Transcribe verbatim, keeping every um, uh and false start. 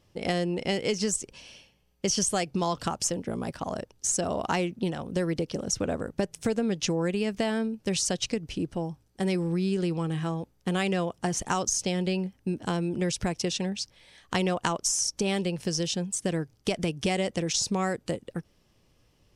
And, and it's just, it's just like mall cop syndrome, I call it. So I, you know, they're ridiculous, whatever. But for the majority of them, they're such good people and they really want to help. And I know us outstanding um, nurse practitioners. I know outstanding physicians that are get they get it, that are smart, that are